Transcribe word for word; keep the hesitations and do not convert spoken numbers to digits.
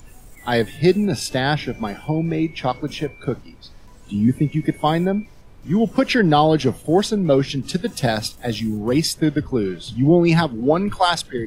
I have hidden a stash of my homemade chocolate chip cookies. Do you think you could find them? You will put your knowledge of force and motion to the test as you race through the clues. You only have one class period